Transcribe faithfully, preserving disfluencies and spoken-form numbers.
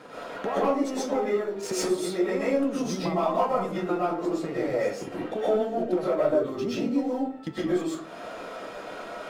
Pode escolher seus elementos de uma nova vida na cruz terrestre, como um trabalhador digno que Deus